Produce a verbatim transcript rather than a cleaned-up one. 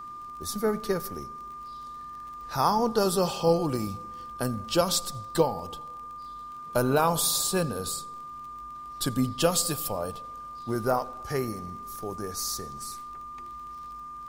Listen very carefully. How does a holy and just God allow sinners to be justified without paying for their sins?